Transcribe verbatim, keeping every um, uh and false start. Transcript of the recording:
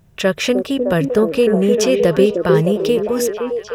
traction की परतों के नीचे दबे पानी के उस